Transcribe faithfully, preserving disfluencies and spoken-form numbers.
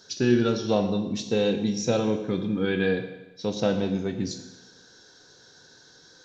İşte biraz uzandım. İşte bilgisayara bakıyordum öyle sosyal medyada geziyordum.